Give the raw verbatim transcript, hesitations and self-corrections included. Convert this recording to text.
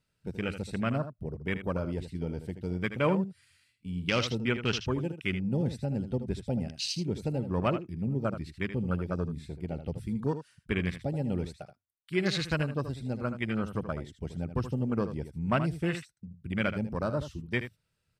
especial esta semana por ver cuál había sido el efecto de The Crown. Y ya os advierto, spoiler, que no está en el top de España. Sí lo está en el global, en un lugar discreto, no ha llegado ni siquiera al top cinco, pero en España no lo está. ¿Quiénes están entonces en el ranking de nuestro país? Pues en el puesto número diez, Manifest, primera temporada, su